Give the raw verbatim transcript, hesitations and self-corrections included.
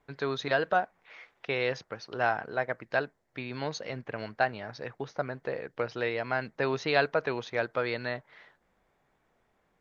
En Tegucigalpa, que es pues la, la capital, vivimos entre montañas. Es justamente, pues le llaman Tegucigalpa. Tegucigalpa viene